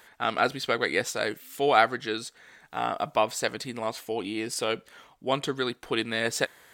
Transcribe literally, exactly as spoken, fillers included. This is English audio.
Um, as we spoke about yesterday, four averages uh, above seventy in the last four years. So one to really put in there.